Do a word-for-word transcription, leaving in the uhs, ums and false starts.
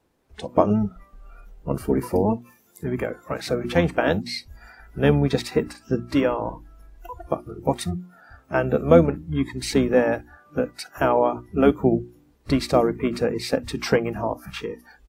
top button, one forty-four. There we go. Right, so we change bands, and then we just hit the D R button at the bottom, and at the moment you can see there that our local D-Star repeater is set to Tring in Hertfordshire.